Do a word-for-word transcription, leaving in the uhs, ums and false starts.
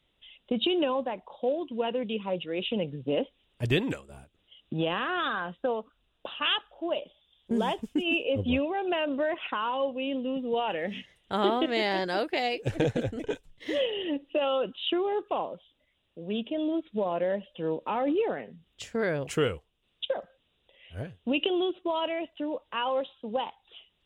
Did you know that cold weather dehydration exists? I didn't know that. Yeah. So pop quiz. Let's see if you remember how we lose water. Oh, man. Okay. So true or false? We can lose water through our urine. True. True. True. All right. We can lose water through our sweat.